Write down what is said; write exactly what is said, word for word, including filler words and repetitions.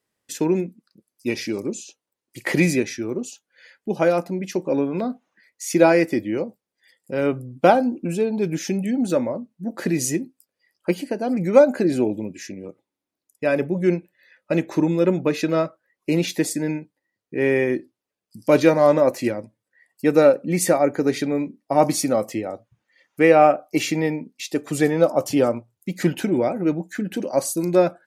sorun yaşıyoruz. Bir kriz yaşıyoruz. Bu hayatın birçok alanına sirayet ediyor. Ben üzerinde düşündüğüm zaman bu krizin hakikaten bir güven krizi olduğunu düşünüyorum. Yani bugün hani kurumların başına eniştesinin e, bacanağını atayan ya da lise arkadaşının abisini atayan veya eşinin işte kuzenini atayan bir kültür var ve bu kültür aslında